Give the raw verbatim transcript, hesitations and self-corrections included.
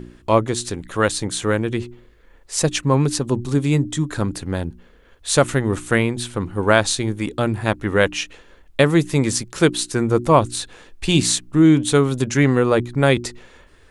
august and caressing serenity. Such moments of oblivion do come to men. Suffering refrains from harassing the unhappy wretch. Everything is eclipsed in the thoughts. Peace broods over the dreamer like night.